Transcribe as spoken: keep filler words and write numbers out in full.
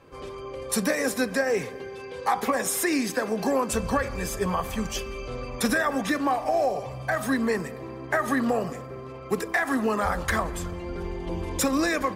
Today is the day I plant seeds that will grow into greatness in my future. Today I will give my all every minute, every moment, with everyone I encounter. To live a